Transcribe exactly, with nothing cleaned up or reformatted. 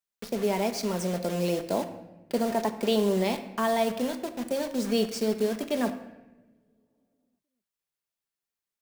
είχε διαρρεύσει μαζί με τον Λίτο και τον κατακρίνουνε, αλλά εκείνος προσπαθεί να τους δείξει ότι ό,τι και να